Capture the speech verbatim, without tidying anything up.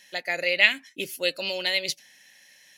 la carrera y fue como una de mis